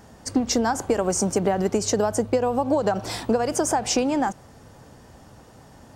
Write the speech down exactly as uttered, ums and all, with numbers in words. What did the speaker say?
Исключена с первого сентября две тысячи двадцать первого года, говорится в сообщении на